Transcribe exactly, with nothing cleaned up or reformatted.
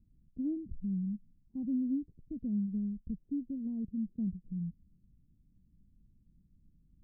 Gwynplaine, having reached the gangway, perceived a light in front of him.